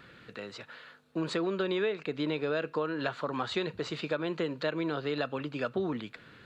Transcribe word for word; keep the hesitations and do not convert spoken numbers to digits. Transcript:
competencia. Un segundo nivel que tiene que ver con la formación específicamente en términos de la política pública.